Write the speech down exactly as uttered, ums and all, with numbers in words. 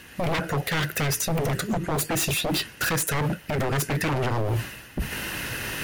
Elle a pour caractéristique d'être hautement spécifique, très stable et de respecter l'environnement.